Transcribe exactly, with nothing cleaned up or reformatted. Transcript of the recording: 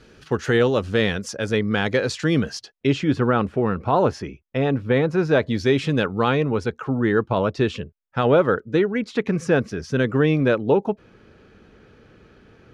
portrayal of Vance as a MAGA extremist, issues around foreign policy, and Vance's accusation that Ryan was a career politician. However, they reached a consensus in agreeing that local